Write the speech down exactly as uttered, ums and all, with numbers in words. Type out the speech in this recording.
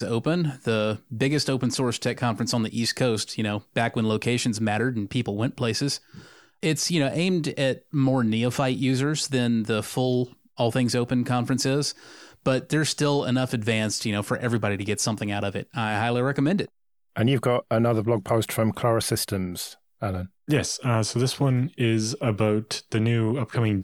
Open, the biggest open source tech conference on the East Coast, you know, back when locations mattered and people went places. It's, you know, aimed at more neophyte users than the full All Things Open conference is, but there's still enough advanced, you know, for everybody to get something out of it. I highly recommend it. And you've got another blog post from Clara Systems, Alan. Yes. Uh, so this one is about the new upcoming